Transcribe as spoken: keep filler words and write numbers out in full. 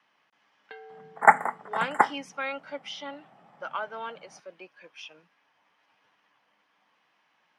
One key is for encryption, the other one is for decryption.